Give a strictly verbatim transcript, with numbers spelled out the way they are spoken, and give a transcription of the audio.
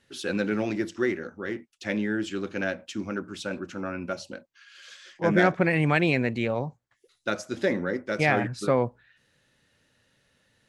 And then it only gets greater, right? ten years, you're looking at two hundred percent return on investment. Well, and if you're not putting any money in the deal. That's the thing, right? That's yeah. How so